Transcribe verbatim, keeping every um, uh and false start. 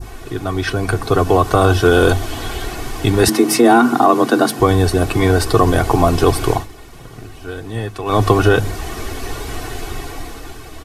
Jedna myšlienka, ktorá bola tá, že investícia, alebo teda spojenie s nejakým investorom je ako manželstvo. Že nie je to len o tom, že